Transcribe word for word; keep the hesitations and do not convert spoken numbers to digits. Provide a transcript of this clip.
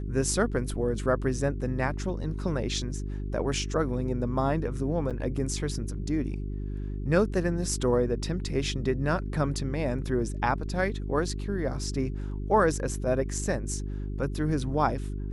The serpent's words represent the natural inclinations that were struggling in the mind of the woman against her sense of duty. Note that in this story, the temptation did not come to man through his appetite or his curiosity or his aesthetic sense, but through his wife,